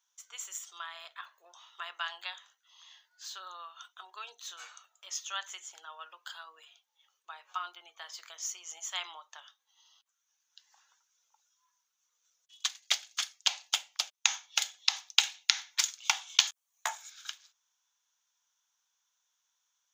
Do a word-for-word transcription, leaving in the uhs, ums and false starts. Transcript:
This is my akwu, my banga. So I'm going to extract it in our local way by pounding it. As you can see, it's inside mortar.